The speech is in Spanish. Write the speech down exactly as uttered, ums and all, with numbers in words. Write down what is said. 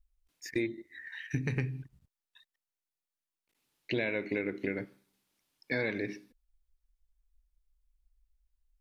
Sí, claro, claro, claro. Órale.